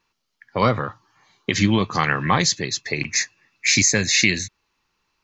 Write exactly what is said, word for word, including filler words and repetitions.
However, if you look on her MySpace page, she says she is